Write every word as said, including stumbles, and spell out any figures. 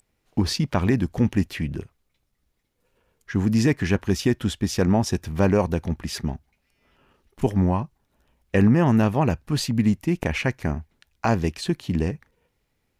aussi parler de complétude. Je vous disais que j'appréciais tout spécialement cette valeur d'accomplissement. Pour moi, elle met en avant la possibilité qu'a chacun, avec ce qu'il est,